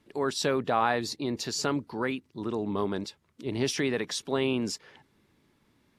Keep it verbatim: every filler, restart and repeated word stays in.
or so dives into some great little moment in history that explains